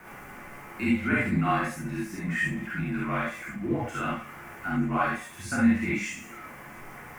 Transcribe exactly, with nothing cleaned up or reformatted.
It recognized the distinction between the right to water and the right to sanitation.